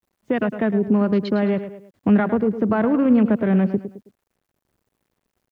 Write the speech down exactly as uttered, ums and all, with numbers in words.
Сэр, рассказывает молодой человек, он работает с оборудованием, которое носит